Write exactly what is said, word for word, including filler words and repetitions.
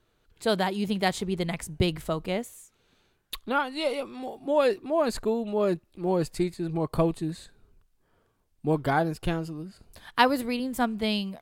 So that you think that should be the next big focus? No, yeah, yeah more, more, more in school, more, more as teachers, more coaches, more guidance counselors. I was reading something